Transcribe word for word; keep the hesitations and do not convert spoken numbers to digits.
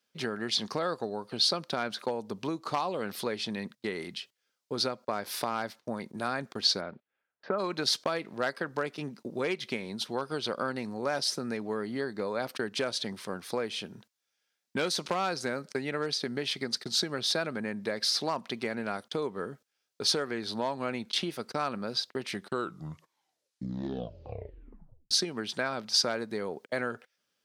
Wage earners and clerical workers, sometimes called the blue-collar inflation gauge, was up by five point nine percent. So, despite record-breaking wage gains, workers are earning less than they were a year ago after adjusting for inflation. No surprise, then, that the University of Michigan's Consumer Sentiment Index slumped again in October. The survey's long-running chief economist, Richard Curtin, consumers now have decided they will enter